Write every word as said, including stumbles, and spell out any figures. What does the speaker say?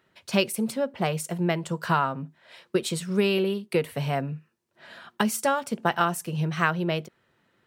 takes him to a place of mental calm, which is really good for him. I started by asking him how he made